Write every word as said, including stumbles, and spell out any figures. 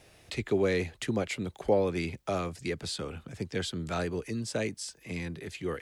take away too much from the quality of the episode. I think there's some valuable insights, and if you are